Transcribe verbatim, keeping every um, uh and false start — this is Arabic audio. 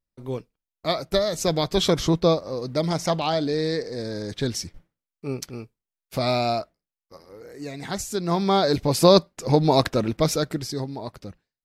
جول. اه سبعتاشر شوطه قدامها سبعه لتشيلسي. ف يعني حاسس ان هم الباسات هم اكتر، الباس اكيرسي هم اكتر،